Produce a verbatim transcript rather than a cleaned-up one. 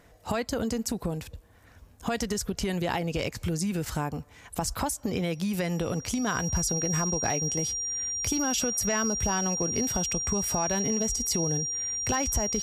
Heute und in Zukunft. Heute diskutieren wir einige explosive Fragen. Was kosten Energiewende und Klimaanpassung in Hamburg eigentlich? Klimaschutz, Wärmeplanung und Infrastruktur fordern Investitionen. Gleichzeitig